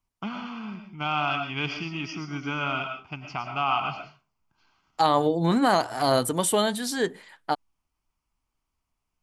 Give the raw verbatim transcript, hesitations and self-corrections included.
那你的心理素质真的很强大了。啊、我我们嘛，呃，怎么说呢？就是